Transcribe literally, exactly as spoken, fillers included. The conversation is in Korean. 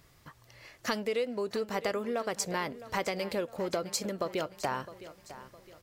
강들은 모두 바다로 흘러가지만 바다는 결코 넘치는 법이 없다.